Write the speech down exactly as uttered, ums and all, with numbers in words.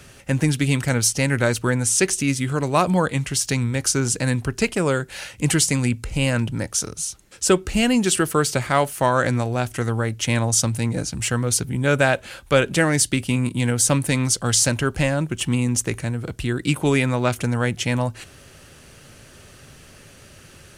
and things became kind of standardized, where in the sixties you heard a lot more interesting mixes, and in particular, interestingly panned mixes. So panning just refers to how far in the left or the right channel something is. I'm sure most of you know that, but generally speaking, you know, some things are center panned, which means they kind of appear equally in the left and the right channel.